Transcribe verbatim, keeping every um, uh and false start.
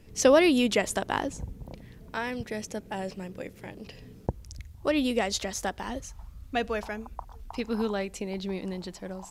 So what are you dressed up as? I'm dressed up as my boyfriend. What are you guys dressed up as? My boyfriend. People who like Teenage Mutant Ninja Turtles.